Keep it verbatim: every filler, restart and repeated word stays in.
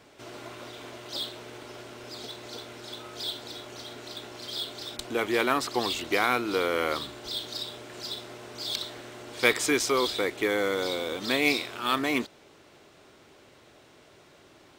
La violence conjugale, euh, fait que c'est ça, fait que, mais en même temps,